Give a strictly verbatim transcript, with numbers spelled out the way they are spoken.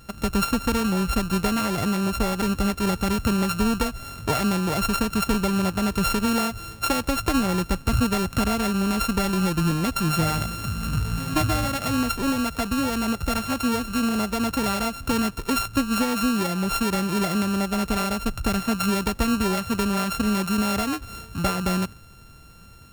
نقطة الصفر مشددا على أن المفاوضات انتهت إلى طريق مسدود، وأن المؤسسات صلب المنظمة الشغيلة ستستمع لتتخذ القرار المناسب لهذه النتيجة. هذا ورأى المسؤول النقابي وأن مقترحات وفد منظمة الأعراف كانت استفزازية، مشيرا إلى أن منظمة الأعراف اقترحت زيادة بواحد وعشرين دينارا بعد